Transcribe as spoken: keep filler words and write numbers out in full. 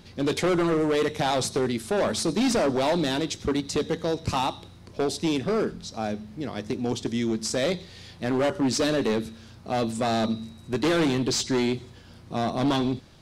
And the turnover rate of cows, thirty-four. So these are well-managed, pretty typical top Holstein herds, I, you know, I think most of you would say, and representative of um, the dairy industry uh, among